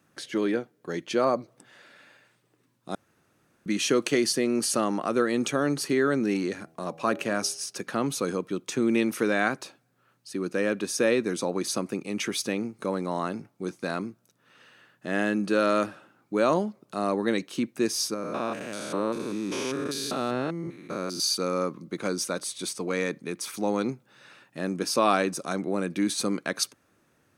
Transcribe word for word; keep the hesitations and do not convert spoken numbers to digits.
Thanks, Julia. Great job. I'll be showcasing some other interns here in the uh, podcasts to come, so I hope you'll tune in for that. See what they have to say. There's always something interesting going on with them. And, uh, well, uh, we're going to keep this uh, uh, because that's just the way it, it's flowing. And besides, I want to do some exploration